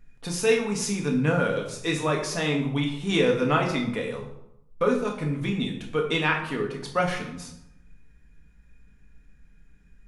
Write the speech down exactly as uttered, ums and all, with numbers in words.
To say we see the nerves is like saying we hear the nightingale. Both are convenient but inaccurate expressions.